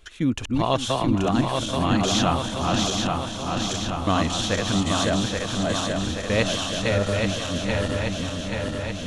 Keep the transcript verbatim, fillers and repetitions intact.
you to pass through life myself, myself, myself, myself, best, best,